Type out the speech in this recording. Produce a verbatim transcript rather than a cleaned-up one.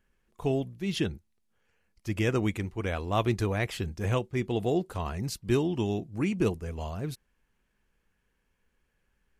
called Vision. Together we can put our love into action to help people of all kinds build or rebuild their lives